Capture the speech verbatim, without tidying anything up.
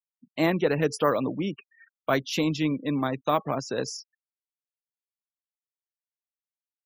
and get a head start on the week by changing in my thought process